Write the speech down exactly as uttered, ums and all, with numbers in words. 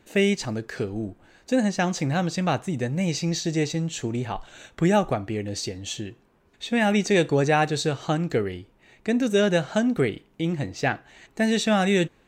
非常的可恶，真的很想请他们先把自己的内心世界先处理好，不要管别人的闲事。匈牙利这个国家就是 Hungary， 跟肚子饿的 hungry 音很像，但是匈牙利的